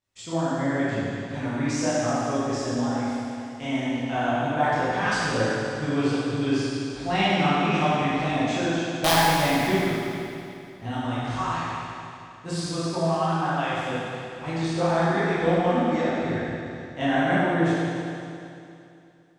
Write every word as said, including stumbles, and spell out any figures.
Restoring marriage and kind of resetting our focus in life. And uh, went back to the pastor there who was who was planning on me helping him plant a church back in Vancouver. And I'm like, Kai, this is what's going on in my life. That I just don't, I really don't want to be up here. And I remember we were